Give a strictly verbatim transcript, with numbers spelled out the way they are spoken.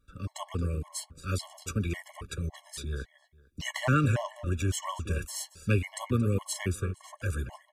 of the roads as of twentieth of October this year. You can help reduce road deaths, making Dublin roads safer for everyone.